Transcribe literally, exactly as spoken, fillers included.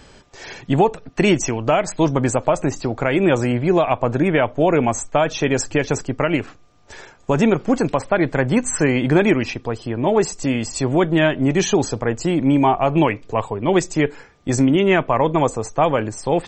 И вот третий удар. Служба безопасности Украины заявила о подрыве опоры моста через Керченский пролив. Владимир Путин по старой традиции, игнорирующий плохие новости, сегодня не решился пройти мимо одной плохой новости – изменения породного состава лесов